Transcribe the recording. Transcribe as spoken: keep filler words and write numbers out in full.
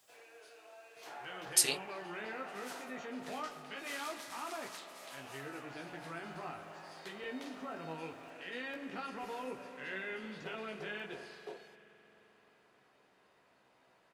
Sì. And here to present the grand prize, the incredible, incomparable, intalented